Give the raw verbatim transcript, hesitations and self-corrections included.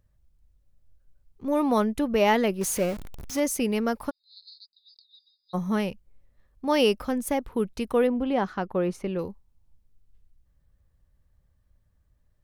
মোৰ মনটো বেয়া লাগিছে যে চিনেমাখন নহয়। মই এইখন চাই ফূৰ্তি কৰিম বুলি আশা কৰিছিলোঁ।